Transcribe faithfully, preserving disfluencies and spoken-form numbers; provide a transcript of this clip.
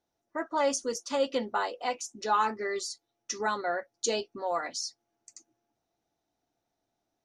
Her place was taken by ex-Joggers drummer Jake Morris.